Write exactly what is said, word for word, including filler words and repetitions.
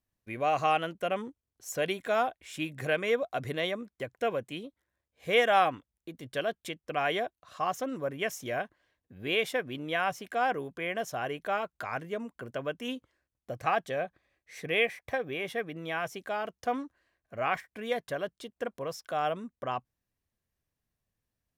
विवाहानन्तरं सरिका शीघ्रमेव अभिनयं त्यक्तवती, हे राम् इति चलच्चित्राय हासन्वर्यस्य वेषविन्यासिकारूपेण सारिका कार्यं कृतवती तथा च श्रेष्ठवेषविन्यासिकार्थं राष्ट्रियचलच्चित्रपुरस्कारं प्राप्तवती।